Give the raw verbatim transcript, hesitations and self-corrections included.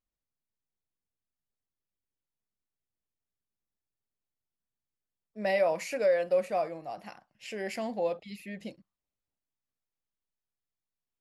没有，是个人都需要用到它，是生活必需品。